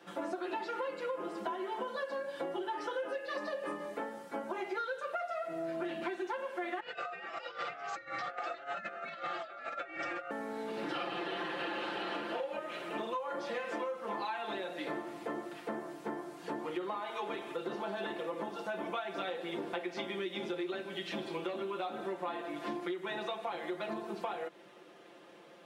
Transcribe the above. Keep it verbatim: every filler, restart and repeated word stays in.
With some connection right to a most valuable letter, full of excellent suggestions. When I feel a little better, but at present I'm afraid I... For the Lord Chancellor from Iolanthe. When you're lying awake with a dismal headache and reposes tabooed by anxiety, I conceive you may use any language you choose to indulge in without impropriety. For your brain is on fire, your venom will conspire.